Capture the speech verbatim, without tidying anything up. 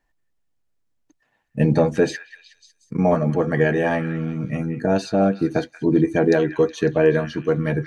Entonces, bueno, pues me quedaría en, en casa, quizás utilizaría el coche para ir a un supermercado